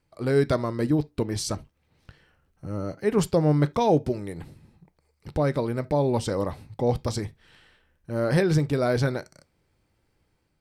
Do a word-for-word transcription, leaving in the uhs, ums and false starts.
löytämämme juttu, missä edustamamme kaupungin paikallinen palloseura kohtasi helsinkiläisen